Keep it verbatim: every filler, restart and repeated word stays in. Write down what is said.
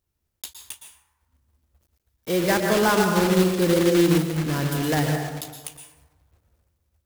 Ị gatụla mbụ n'ikpere mmiri na Julaị?